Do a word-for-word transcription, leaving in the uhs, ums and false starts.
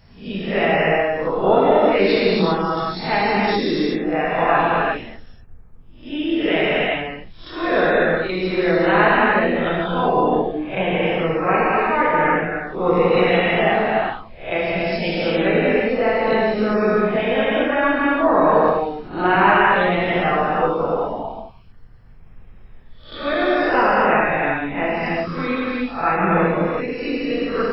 He said the organization wants to tap into that audience. He said Twitter is where live events unfold and is the right partner for the N F L as we take the latest step in serving fans around the world live N F L football. Twitter stock value has increased by more than sixty-six percent